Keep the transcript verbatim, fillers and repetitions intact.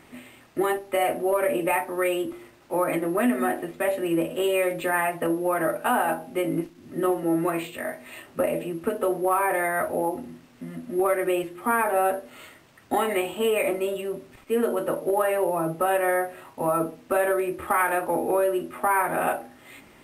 Once that water evaporates, or in the winter months especially, the air dries the water up, then no more moisture. But if you put the water or water-based product on the hair and then you seal it with the oil or butter or a buttery product or oily product,